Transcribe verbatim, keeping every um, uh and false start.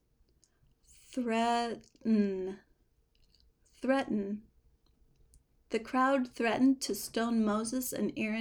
Threaten. Threaten. The crowd threatened to stone Moses and Aaron